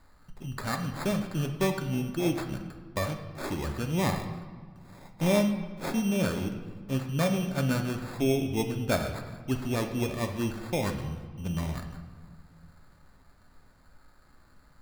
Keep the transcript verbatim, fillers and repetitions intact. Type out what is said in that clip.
Common sense could have broken the engagement, but she was in love. And she married, as many another fool woman does, with the idea of reforming the norm.